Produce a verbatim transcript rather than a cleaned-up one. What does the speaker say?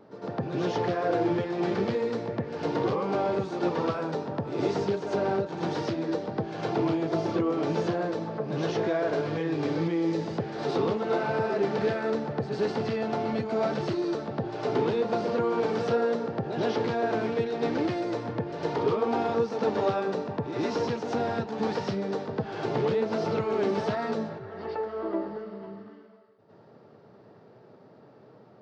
За стенами квартир мы построим сами наш карамельный мир. До мороз тепла и сердца отпустил, мы построим сами.